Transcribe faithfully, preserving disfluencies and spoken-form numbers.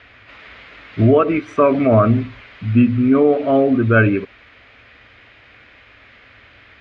What if someone did know all the variables?